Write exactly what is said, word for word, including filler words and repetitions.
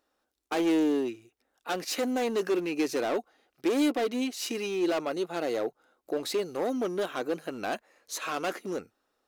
आयै, आं चेन्नाइ नोगोरनि गेजेराव बेबायदि सिरि लामानि भारायाव गंसे न' मोन्नो हागोन होन्ना सानाखैमोन!